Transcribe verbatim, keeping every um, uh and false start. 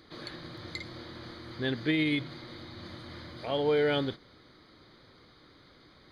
and then a bead all the way around the